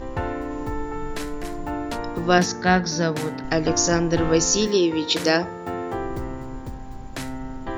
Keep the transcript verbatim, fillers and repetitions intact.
Вас как зовут? Александр Васильевич, да?